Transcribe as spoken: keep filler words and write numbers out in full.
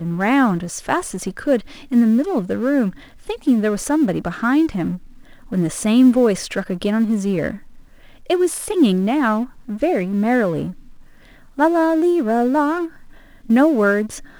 and round as fast as he could in the middle of the room, thinking there was somebody behind him, when the same voice struck again on his ear. It was singing now, very merrily. La la li ra la. No words,